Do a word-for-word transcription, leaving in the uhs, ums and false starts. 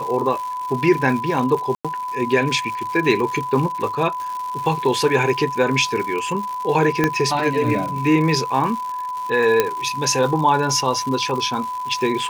orada bu birden bir anda kopup e, gelmiş bir kütle değil. O kütle mutlaka ufak da olsa bir hareket vermiştir diyorsun. O hareketi tespit Aynen edebildiğimiz yani. an e, işte mesela bu maden sahasında çalışan işte